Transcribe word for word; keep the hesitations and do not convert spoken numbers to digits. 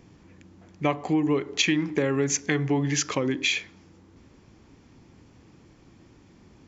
Duku Road, Chin Terrace and Bugis College